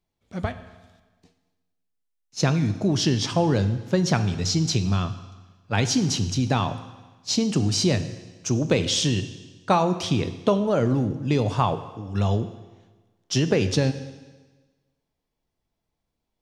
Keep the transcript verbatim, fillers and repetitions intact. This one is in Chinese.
拜拜。想与故事超人分享你的心情吗？来信请寄到新竹县竹北市高铁东二路六号五楼指北针